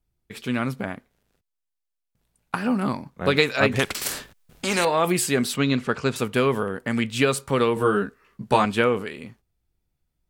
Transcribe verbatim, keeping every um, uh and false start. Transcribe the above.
string on his back. I don't know. I'm, like I, I hit. You know, obviously I'm swinging for Cliffs of Dover, and we just put over Bon Jovi.